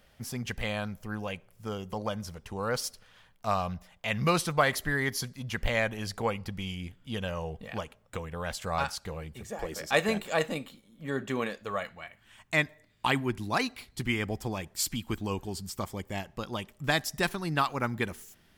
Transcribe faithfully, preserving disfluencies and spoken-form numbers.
experiencing Japan through like the, the lens of a tourist. Um, and most of my experience in Japan is going to be, you know, yeah. like going to restaurants, uh, going to exactly. places. I like think that. I think you're doing it the right way. And I would like to be able to like speak with locals and stuff like that, but like that's definitely not what I'm going to f-